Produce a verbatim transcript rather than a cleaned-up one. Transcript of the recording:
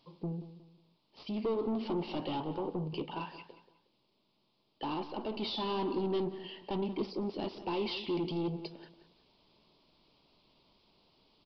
Sie wurden vom Verderber umgebracht. Das aber geschah an ihnen, damit es uns als Beispiel dient